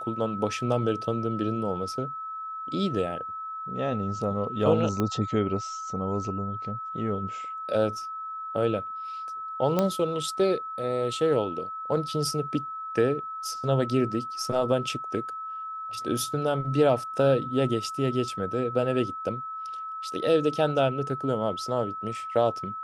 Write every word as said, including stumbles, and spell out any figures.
okuldan başından beri tanıdığım birinin olması iyiydi yani. Yani insan o Sonra yalnızlığı çekiyor biraz sınava hazırlanırken. İyi olmuş. evet, öyle. Ondan sonra işte eee, şey oldu. on ikinci sınıf bitti. Sınava girdik. Sınavdan çıktık. İşte üstünden bir hafta ya geçti ya geçmedi. Ben eve gittim. İşte evde kendi halimde takılıyorum abi. Sınav bitmiş. Rahatım.